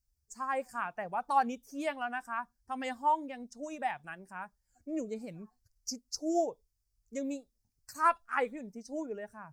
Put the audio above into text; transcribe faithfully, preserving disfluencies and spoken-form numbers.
ใช่ค่ะแต่ว่าตอนนี้เที่ยงแล้วนะคะทำไมห้องยังชุ่ยแบบนั้นคะหนูยังเห็นทิชชู่ยังมีคราบไอขึ้นอยู่ทิชชู่อยู่เลยค่ะ